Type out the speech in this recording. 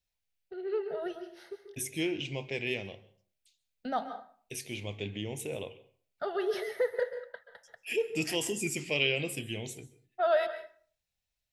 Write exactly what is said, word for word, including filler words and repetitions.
Oui. Est-ce que je m'appelle Rihanna? Non. Est-ce que je m'appelle Beyoncé alors? Oui. De toute façon, si c'est pas Rihanna, c'est Beyoncé. Oui.